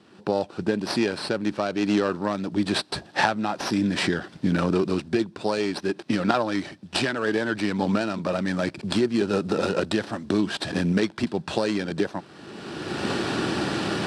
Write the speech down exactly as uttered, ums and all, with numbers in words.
But then to see a seventy-five, eighty yard run that we just have not seen this year, you know, th- those big plays that, you know, not only generate energy and momentum, but I mean, like, give you the, the a different boost and make people play in a different